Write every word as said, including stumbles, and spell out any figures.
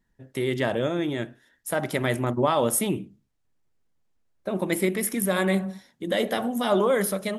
teia de aranha, sabe, que é mais manual assim. Então, comecei a pesquisar, né? E daí tava um valor, só que era